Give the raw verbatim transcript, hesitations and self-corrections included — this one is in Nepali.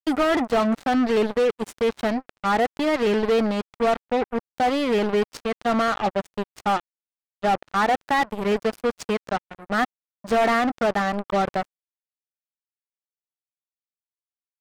अलीगढ़ जंक्शन रेलवे स्टेशन भारतीय रेलवे नेटवर्कको उत्तरी रेलवे क्षेत्रमा अवस्थित छ र भारतका धेरैजसो क्षेत्रहरूमा जडान प्रदान गर्दछ।